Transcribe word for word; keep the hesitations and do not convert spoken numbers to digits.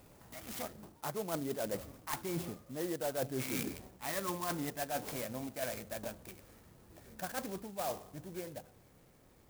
sorry ato ma mi yetaga attention na yetaga attention aya no ma mi yetaga care no mukyala yetaga care kakati butuvaawo netugenda